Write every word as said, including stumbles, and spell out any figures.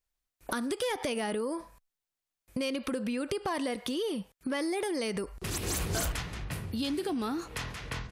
అందుకే అత్తయ్య గారు నేనిప్పుడు బ్యూటీ పార్లర్కి వెళ్ళడం లేదు. ఎందుకమ్మా?